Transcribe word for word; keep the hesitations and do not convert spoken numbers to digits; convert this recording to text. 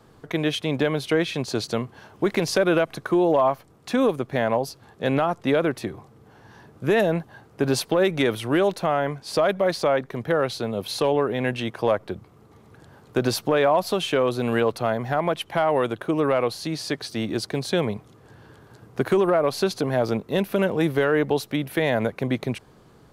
Air conditioning demonstration system, we can set it up to cool off two of the panels and not the other two. Then the display gives real-time, side-by-side comparison of solar energy collected. The display also shows in real time how much power the Coolerado C sixty is consuming. The Coolerado system has an infinitely variable speed fan that can be controlled